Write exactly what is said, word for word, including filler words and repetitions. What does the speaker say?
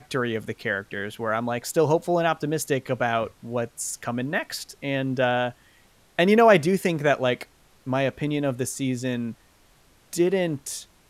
trajectory of the characters, where I'm like still hopeful and optimistic about what's coming next. And uh, and you know, I do think that like my opinion of the season didn't